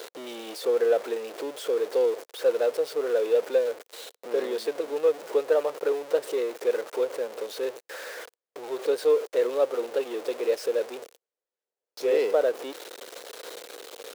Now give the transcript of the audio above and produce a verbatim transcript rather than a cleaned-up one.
y sobre la plenitud, sobre todo. Se trata sobre la vida plena. Pero yo siento que uno encuentra más preguntas que, que respuestas. Entonces, justo eso era una pregunta que yo te quería hacer a ti. ¿Qué sí. es para ti